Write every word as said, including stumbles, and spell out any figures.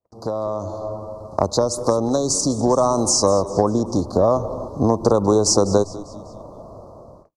Că această nesiguranță politică nu trebuie să de